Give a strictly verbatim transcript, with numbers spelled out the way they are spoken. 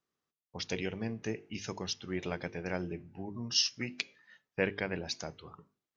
Posteriormente hizo construir la catedral de Brunswick cerca de la estatua.